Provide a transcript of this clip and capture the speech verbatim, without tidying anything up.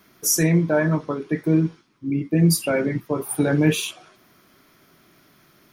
At the same time, a political meeting striving for Flemish